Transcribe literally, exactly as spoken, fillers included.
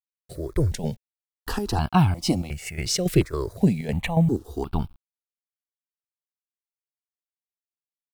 活动中，开展爱尔健美学消费者会员招募活动。